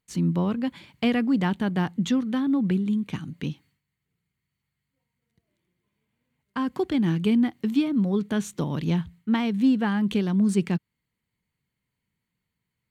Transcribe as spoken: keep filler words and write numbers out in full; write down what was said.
Schwarzenborg era guidata da Giordano Bellincampi. A Copenaghen vi è molta storia, ma è viva anche la musica